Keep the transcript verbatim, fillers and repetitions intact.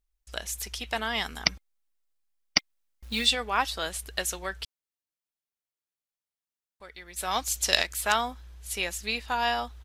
list to keep an eye on them. Use your watch list as a work. Import your results to Excel, C S V file,